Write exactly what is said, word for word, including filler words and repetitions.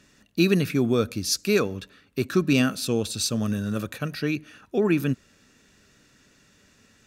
Even if your work is skilled, it could be outsourced to someone in another country or even